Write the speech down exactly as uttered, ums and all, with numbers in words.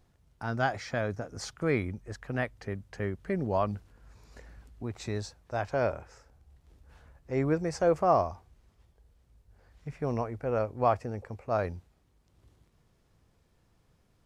and that showed that the screen is connected to pin one, which is that earth. Are you with me so far? If you're not, you better write in and complain.